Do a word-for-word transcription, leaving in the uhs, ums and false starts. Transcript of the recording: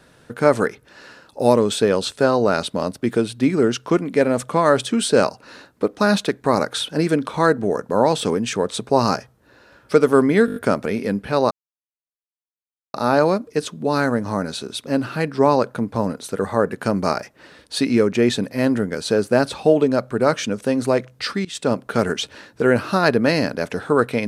recovery. Auto sales fell last month because dealers couldn't get enough cars to sell, but plastic products and even cardboard are also in short supply. For the Vermeer Company in Pella, Iowa, it's wiring harnesses and hydraulic components that are hard to come by. C E O Jason Andringa says that's holding up production of things like tree stump cutters that are in high demand after Hurricane